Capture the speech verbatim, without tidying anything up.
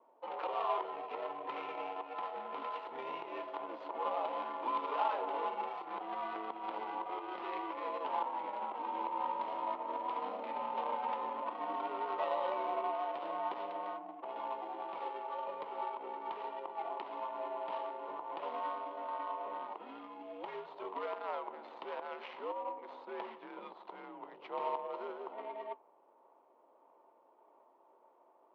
Short messages to each other.